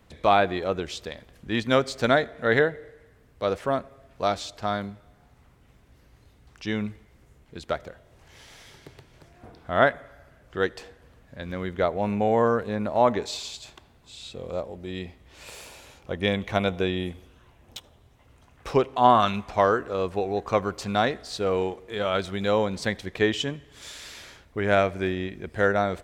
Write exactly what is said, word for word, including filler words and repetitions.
by the other stand. These notes tonight, right here, by the front, last time, June, is back there. All right, great. And then we've got one more in August. So that will be, again, kind of the put on part of what we'll cover tonight. So you know, as we know in sanctification, we have the, the paradigm of